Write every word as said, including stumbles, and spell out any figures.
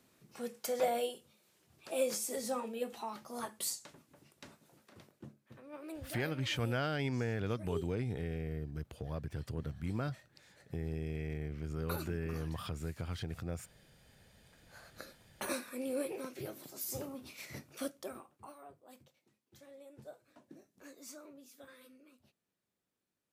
But today is the zombie apocalypse. הופיעה לראשונה עם לילות ברודווי, בבחורה בתיאטרון הבימה, וזה עוד מחזה ככה שנכנס. And you might not be able to see me, but there are like trillions of zombies behind me.